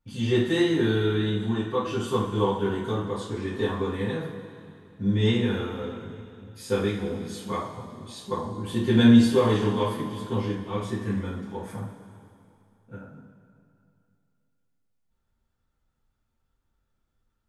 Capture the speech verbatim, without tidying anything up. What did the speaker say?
Qui j'étais, euh, il ne voulait pas que je sois dehors de l'école parce que j'étais un bon élève, mais euh, il savait que bon, histoire, histoire, c'était même histoire et géographie, puisque quand général, c'était le même prof, hein. Euh,